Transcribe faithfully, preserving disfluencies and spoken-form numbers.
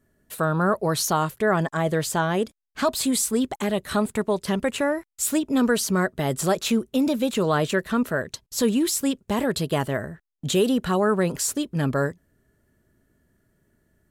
Firmer or softer on either side? Helps you sleep at a comfortable temperature? Sleep Number Smart Beds let you individualize your comfort, so you sleep better together. J D Power ranks Sleep Number